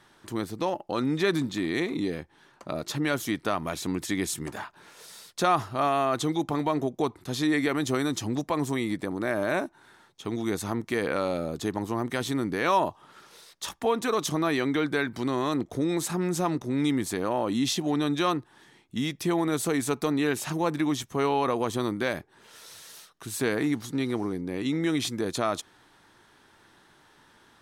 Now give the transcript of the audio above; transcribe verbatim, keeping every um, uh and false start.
통해서도 언제든지 예, 아, 참여할 수 있다 말씀을 드리겠습니다. 자, 아, 전국 방방곳곳 다시 얘기하면 저희는 전국 방송이기 때문에 전국에서 함께 아, 저희 방송 함께 하시는데요. 첫 번째로 전화 연결될 분은 공삼삼공님이세요. 이십오 년 전 이태원에서 있었던 일 사과드리고 싶어요 라고 하셨는데 글쎄 이게 무슨 얘기인지 모르겠네. 익명이신데 자